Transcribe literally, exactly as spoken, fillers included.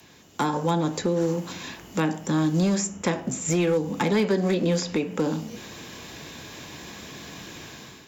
uh, one or two, but uh, news tab zero. I don't even read newspaper.